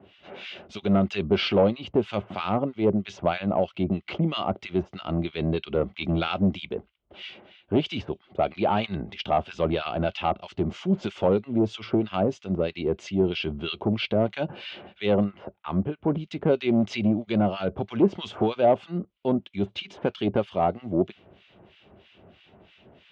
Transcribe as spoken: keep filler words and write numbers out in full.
Sogenannte beschleunigte Verfahren werden bisweilen auch gegen Klimaaktivisten angewendet oder gegen Ladendiebe. Richtig so, sagen die einen. Die Strafe soll ja einer Tat auf dem Fuße folgen, wie es so schön heißt, dann sei die erzieherische Wirkung stärker, während Ampelpolitiker dem C D U-General Populismus vorwerfen und Justizvertreter fragen, wo